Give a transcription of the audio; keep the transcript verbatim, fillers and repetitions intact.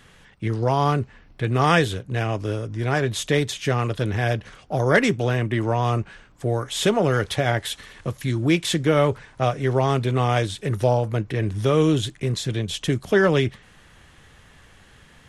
Iran denies it. Now, the, the United States, Jonathan, had already blamed Iran for similar attacks a few weeks ago. Uh, Iran denies involvement in those incidents, too. Clearly,